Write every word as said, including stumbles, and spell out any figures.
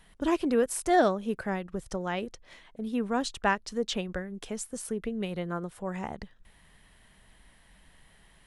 "But I can do it still," he cried with delight, and he rushed back to the chamber and kissed the sleeping maiden on the forehead.